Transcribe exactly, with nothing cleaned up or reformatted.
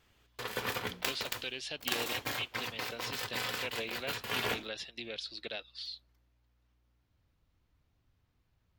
Los actores adhieren e implementan sistemas de reglas y reglas en diversos grados.